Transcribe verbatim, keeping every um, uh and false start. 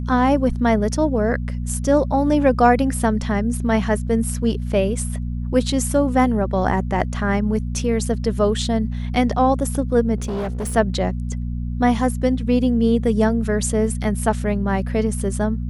I, with my little work, still only regarding sometimes my husband's sweet face, which is so venerable at that time with tears of devotion and all the sublimity of the subject, my husband reading me the young verses and suffering my criticism,